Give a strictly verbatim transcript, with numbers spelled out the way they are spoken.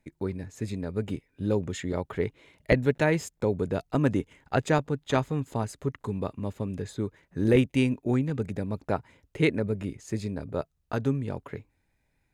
ꯑꯣꯏꯅ ꯁꯤꯖꯤꯟꯅꯕꯒꯤ ꯂꯧꯕꯁꯨ ꯌꯥꯎꯈ꯭ꯔꯦ꯫ ꯑꯦꯗꯚꯔꯇꯥꯏꯖ ꯇꯧꯕꯗ ꯑꯃꯗꯤ ꯑꯆꯥꯄꯣꯠ ꯆꯥꯐꯝ ꯐꯥꯁꯠ ꯐꯨꯗꯀꯨꯝꯕ ꯃꯐꯝꯗꯁꯨ ꯂꯩꯇꯦꯡ ꯑꯣꯏꯅꯕꯒꯤꯗꯃꯛꯇ ꯊꯦꯠꯅꯕꯒꯤ ꯁꯤꯖꯤꯟꯅꯕ ꯑꯗꯨꯝ ꯌꯥꯎꯈ꯭ꯔꯦ꯫